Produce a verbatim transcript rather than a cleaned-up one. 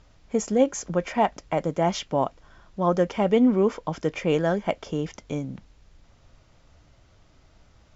his legs were trapped at the dashboard while the cabin roof of the trailer had caved in